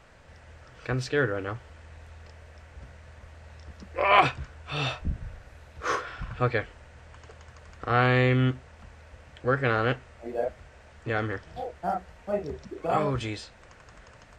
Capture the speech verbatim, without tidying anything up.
Kind of scared right now. Ah! Okay. I'm working on it. Are you there? Yeah, I'm here. Oh, jeez.